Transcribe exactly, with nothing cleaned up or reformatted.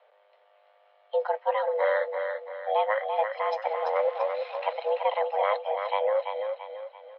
Incorpora una leva detrás del volante que permite regular el freno